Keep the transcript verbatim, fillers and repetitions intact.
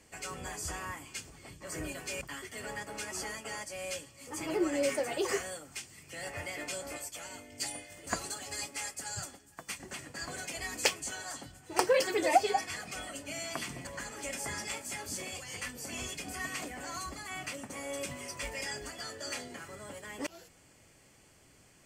already. I'm going different direction.